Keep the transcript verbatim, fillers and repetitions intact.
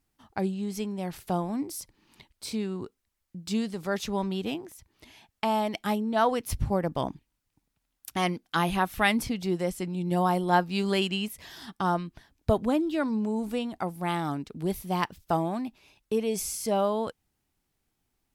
are using their phones to do the virtual meetings. And I know it's portable. And I have friends who do this, and you know I love you ladies. Um, but when you're moving around with that phone, it is so